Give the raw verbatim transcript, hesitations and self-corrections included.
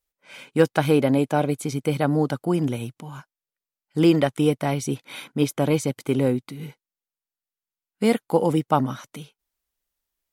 jotta heidän ei tarvitsisi tehdä muuta kuin leipoa. Linda tietäisi, mistä resepti löytyy. Verkko-ovi pamahti.